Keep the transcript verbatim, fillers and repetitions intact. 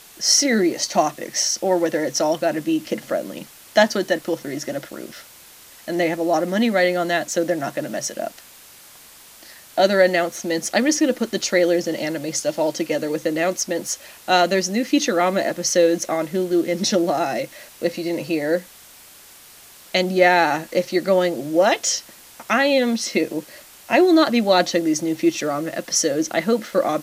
serious topics, or whether it's all gotta be kid-friendly. That's what Deadpool three is gonna prove. And they have a lot of money writing on that, so they're not gonna mess it up. Other announcements. I'm just going to put the trailers and anime stuff all together with announcements. Uh, there's new Futurama episodes on Hulu in July, if you didn't hear. And yeah, if you're going, what? I am too. I will not be watching these new Futurama episodes. I hope for obvious